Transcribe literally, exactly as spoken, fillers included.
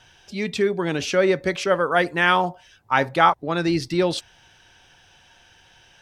YouTube, we're going to show you a picture of it right now. I've got one of these deals